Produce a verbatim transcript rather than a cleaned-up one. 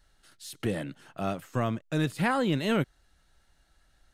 spin uh, from an Italian immigrant.